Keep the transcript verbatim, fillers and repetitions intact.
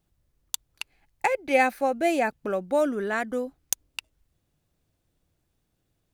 Eɖe afɔ be yeakplɔ bɔlu la ɖo.